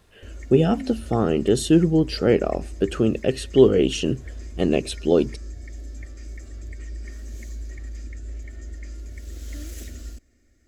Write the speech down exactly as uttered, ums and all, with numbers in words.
We have to find a suitable trade-off between exploration and exploit.